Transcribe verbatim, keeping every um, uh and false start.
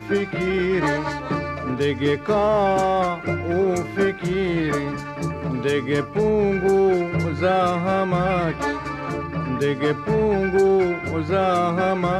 fikiri ndege kaa ufikiri, ndege pungu za hamaki, ndege pungu za hamaki.